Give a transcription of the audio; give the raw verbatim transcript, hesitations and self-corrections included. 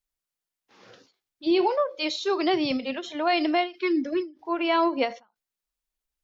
Yiwen ur d-yessugen ad yemlil uselway n Marikan d win n Kurya n Ugafa.